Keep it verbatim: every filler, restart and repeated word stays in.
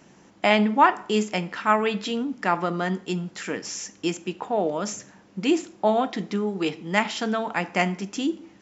And what is encouraging government interest is because this all to do with national identity,